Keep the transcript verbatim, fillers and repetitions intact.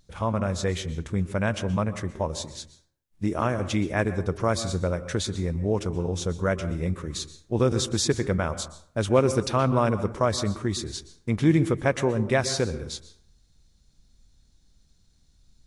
harmonization between financial monetary policies. The I R G added that the prices of electricity and water will also gradually increase, although the specific amounts, as well as the timeline of the price increases, including for petrol and gas cylinders,